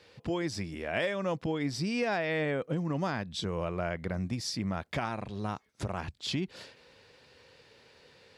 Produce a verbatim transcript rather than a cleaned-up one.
Poesia, è una poesia, è, è un omaggio alla grandissima Carla Fracci.